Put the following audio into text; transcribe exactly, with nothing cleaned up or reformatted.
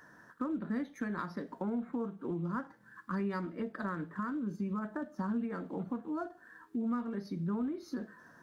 რომ დღეს ჩვენ ასე კომფორტულად აი ამ ეკრანთან ვზივართ და ძალიან კომფორტულად უმაღლესი დონის